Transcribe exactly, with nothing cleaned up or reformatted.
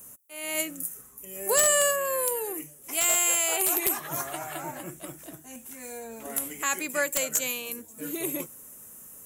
And Yay. Woo! Yay! Thank you. Happy birthday, Jane.